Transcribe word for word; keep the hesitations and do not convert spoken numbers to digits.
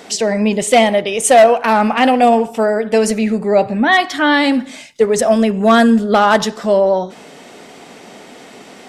restoring me to sanity. So um, I don't know, for those of you who grew up in my time, there was only one logical